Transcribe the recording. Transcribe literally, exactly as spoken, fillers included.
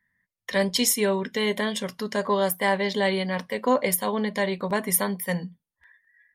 Trantsizio urteetan sortutako gazte abeslarien arteko ezagunetariko bat izan zen.